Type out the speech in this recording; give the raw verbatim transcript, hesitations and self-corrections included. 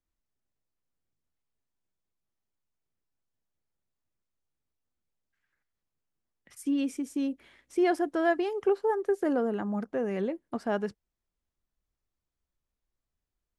Sí, sí, sí. Sí, o sea, todavía incluso antes de lo de la muerte de él, o sea,